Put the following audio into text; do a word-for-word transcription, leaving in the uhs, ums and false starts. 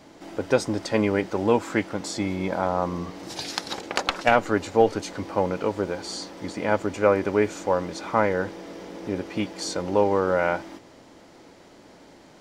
but doesn't attenuate the low frequency um, average voltage component over this, because the average value of the waveform is higher near the peaks and lower uh,